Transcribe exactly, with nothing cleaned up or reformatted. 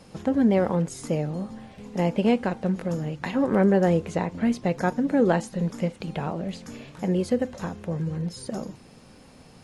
When they were on sale, and I think I got them for like, I don't remember the exact price, but I got them for less than fifty dollars, and these are the platform ones. So